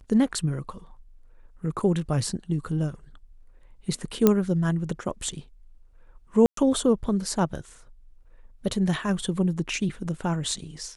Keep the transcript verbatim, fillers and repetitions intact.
The next miracle, recorded by Saint Luke alone, is the cure of the man with the dropsy, wrought also upon the Sabbath, but in the house of one of the chief of the Pharisees.